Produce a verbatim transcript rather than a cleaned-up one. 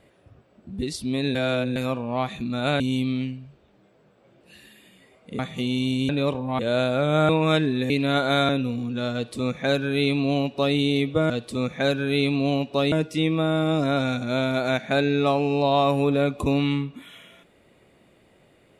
بسم الله الرحمن الرحيم يا أيها الذين آمنوا لا تحرموا طيبات تحرموا طيبات ما أحل الله لكم